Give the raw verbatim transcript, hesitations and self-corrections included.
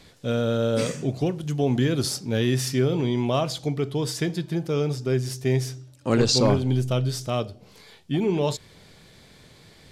Uh, o Corpo de Bombeiros, né, esse ano, em março, completou cento e trinta anos da existência. Olha só. Bombeiros Militares do Estado. E no nosso